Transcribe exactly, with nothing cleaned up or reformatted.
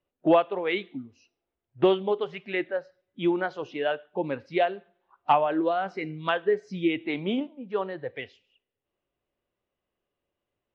cuatro vehículos, dos motocicletas y una sociedad comercial avaluadas en más de siete mil millones de pesos.